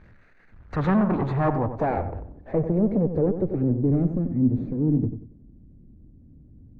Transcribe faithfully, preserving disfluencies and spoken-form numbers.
تجنب الإجهاد والتعب، حيث يمكن التوقف عن الدراسة عند الشعور